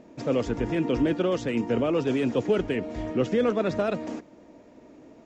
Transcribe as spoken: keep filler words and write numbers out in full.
hasta los setecientos metros e intervalos de viento fuerte. Los cielos van a estar